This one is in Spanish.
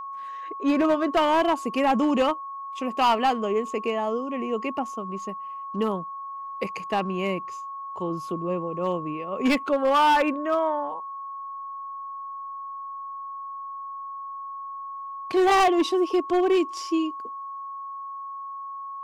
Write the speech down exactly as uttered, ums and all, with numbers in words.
Y en un momento agarra, se queda duro. Yo le estaba hablando y él se queda duro. Y le digo, ¿qué pasó? Me dice, no, es que está mi ex con su nuevo novio. Y es como, ¡ay, no! Claro, y yo dije, pobre chico.